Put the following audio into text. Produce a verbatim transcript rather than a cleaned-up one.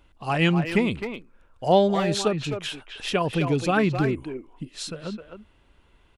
I am I king. king. All, All my subjects, subjects shall think, shall as, think I as I do, he said. He said.